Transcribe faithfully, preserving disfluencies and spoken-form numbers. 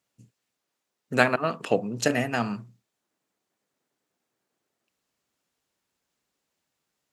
ดังนั้นผมจะแนะนำ